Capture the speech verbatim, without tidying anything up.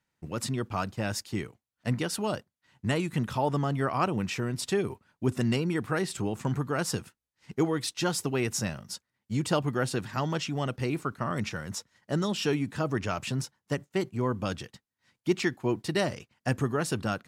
what's in your podcast queue. And guess what? Now you can call them on your auto insurance too with the Name Your Price tool from Progressive. It works just the way it sounds. You tell Progressive how much you want to pay for car insurance, and they'll show you coverage options that fit your budget. Get your quote today at progressive dot